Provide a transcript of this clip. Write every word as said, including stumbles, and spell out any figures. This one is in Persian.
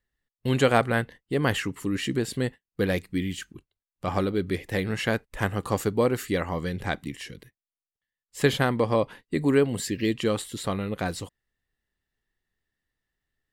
اونجا قبلا یه مشروب فروشی به اسم بلک بریج بود و حالا به بهترین و شاید تنها کافه بار فیرهاون تبدیل شده. سه شنبه ها یه گروه موسیقی جاز تو سالن غذا